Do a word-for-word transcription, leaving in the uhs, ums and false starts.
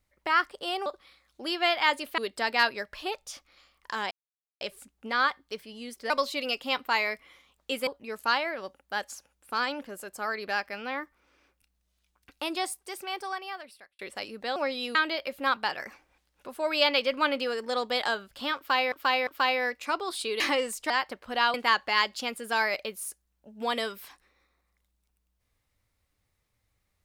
back in. Leave it as you found it. Dug out your pit. Uh, if not, if you used troubleshooting a campfire, is it your fire? Well, that's fine because it's already back in there. And just dismantle any other structures that you built where you found it, if not better. Before we end, I did want to do a little bit of campfire fire fire troubleshooting, because that to put out that bad, chances are it's one of